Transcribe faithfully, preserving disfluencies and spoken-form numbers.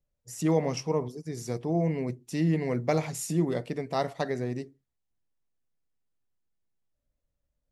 سيوة مشهورة بزيت الزيتون والتين والبلح السيوي، أكيد أنت عارف حاجة زي دي.